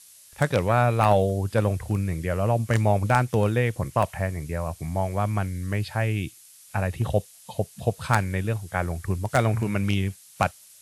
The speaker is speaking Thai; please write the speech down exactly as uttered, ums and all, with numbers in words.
ถ้าเกิดว่าเราจะลงทุนอย่างเดียวแล้วเราไปมองด้านตัวเลขผลตอบแทนอย่างเดียวอะผมมองว่ามันไม่ใช่อะไรที่ครบครบครบครันในเรื่องของการลงทุนเพราะการลงทุนมันมีปัจ